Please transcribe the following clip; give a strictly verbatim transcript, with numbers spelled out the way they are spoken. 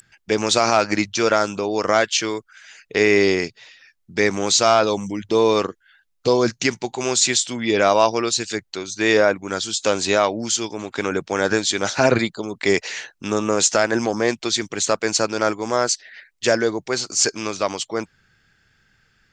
Vemos a Hagrid llorando borracho, eh, vemos a Dumbledore todo el tiempo como si estuviera bajo los efectos de alguna sustancia de abuso, como que no le pone atención a Harry, como que no, no está en el momento, siempre está pensando en algo más. Ya luego pues se- nos damos cuenta